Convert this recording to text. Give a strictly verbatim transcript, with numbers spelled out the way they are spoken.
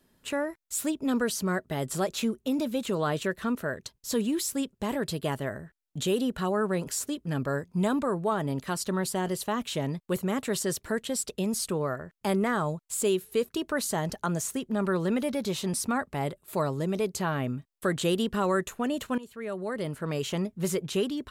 Sleep Number Smart Beds let you individualize your comfort so you sleep better together. J D Power ranks Sleep Number number one in customer satisfaction with mattresses purchased in-store. And now, save fifty percent on the Sleep Number Limited Edition Smart Bed for a limited time. For J D Power twenty twenty-three award information, visit j d